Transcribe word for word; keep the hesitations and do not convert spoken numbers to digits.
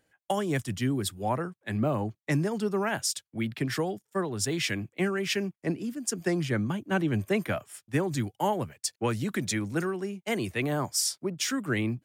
All you have to do is water and mow, and they'll do the rest. Weed control, fertilization, aeration, and even some things you might not even think of. They'll do all of it, while you can do literally anything else. With TruGreen,